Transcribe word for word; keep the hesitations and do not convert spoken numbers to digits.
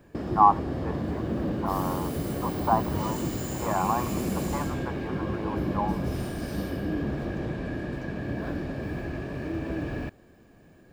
non-existent uh, outside village. Yeah, like the Kansas City isn't really known